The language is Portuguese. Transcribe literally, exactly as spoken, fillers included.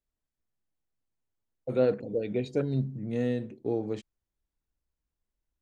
Pagar, pagar, gastar muito dinheiro ou